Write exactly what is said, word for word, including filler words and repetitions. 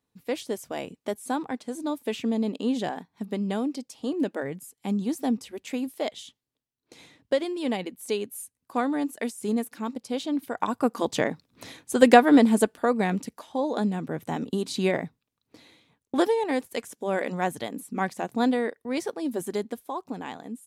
fish this way that some artisanal fishermen in Asia have been known to tame the birds and use them to retrieve fish. But in the United States, cormorants are seen as competition for aquaculture, so the government has a program to cull a number of them each year. Living on Earth's explorer in residence, Mark Seth Lender, recently visited the Falkland Islands